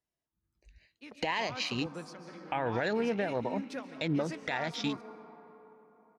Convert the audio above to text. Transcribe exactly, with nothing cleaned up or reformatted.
Data sheets are readily available in most data sheet